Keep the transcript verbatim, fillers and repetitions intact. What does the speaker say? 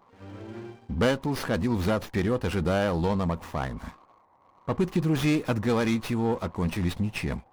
Бэтлс ходил взад-вперед, ожидая Лона Макфайна. Попытки друзей отговорить его окончились ничем.